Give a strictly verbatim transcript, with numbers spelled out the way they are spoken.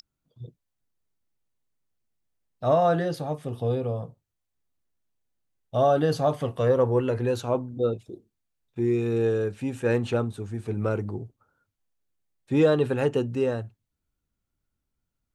اه ليه صحاب في القاهرة. اه ليه صحاب في القاهرة، بقول لك ليه صحاب في في في في عين شمس، وفي في المرج، في يعني في الحتت دي يعني.